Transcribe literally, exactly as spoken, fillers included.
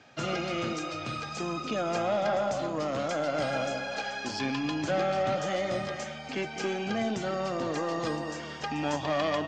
तो क्या हुआ, जिंदा है कितने लोग मोहब्बत